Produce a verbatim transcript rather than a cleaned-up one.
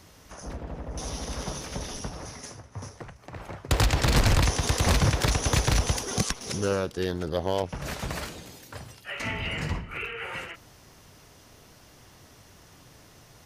They're at the end of the hall.